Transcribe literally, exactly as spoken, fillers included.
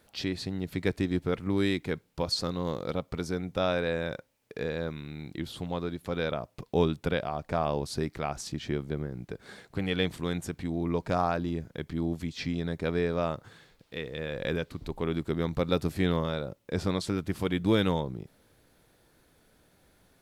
significativi per lui che possano rappresentare ehm, il suo modo di fare rap, oltre a Chaos e i classici ovviamente, quindi le influenze più locali e più vicine che aveva, e, ed è tutto quello di cui abbiamo parlato finora, e sono saltati fuori due nomi.